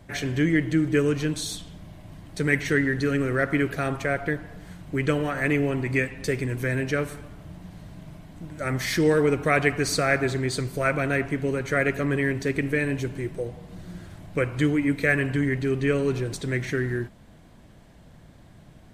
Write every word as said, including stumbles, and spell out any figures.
Do your due diligence to make sure you're dealing with a reputable contractor. We don't want anyone to get taken advantage of. I'm sure with a project this size, there's going to be some fly-by-night people that try to come in here and take advantage of people. But do what you can and do your due diligence to make sure you're